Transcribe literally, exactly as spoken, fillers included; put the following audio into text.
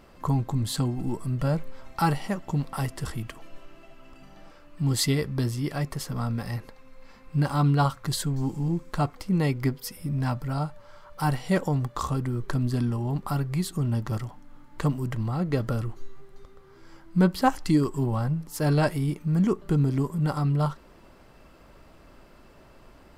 كونكم سوء أمبر أرحقكم أي تخيدو موسى بزي أي تسمعين نأملاق كسوء كابتي ناي جبتي نابرا أرحقهم كخدو كم زلوهم أرجيزو نجرو كم أدما جبرو مبزعتيو أوان سلاقي ملوء بملوء نأملاق